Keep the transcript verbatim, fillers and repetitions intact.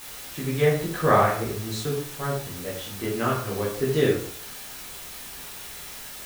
She began to cry and was so frightened that she did not know what to do.